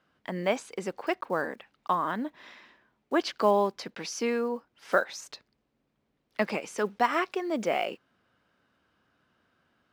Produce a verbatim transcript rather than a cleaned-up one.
And this is a quick word on which goal to pursue first. Okay, so back in the day,